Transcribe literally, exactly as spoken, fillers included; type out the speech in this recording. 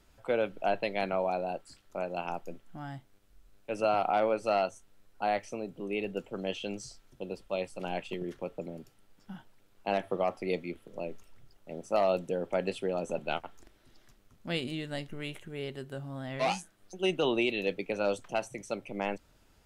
Could have. I think I know why that's why that happened. Why? Because uh, I was uh, I accidentally deleted the permissions for this place, and I actually re-put them in. Huh. And I forgot to give you like things. Oh, derp! I just realized that now. Wait, you like recreated the whole area? I accidentally deleted it because I was testing some commands.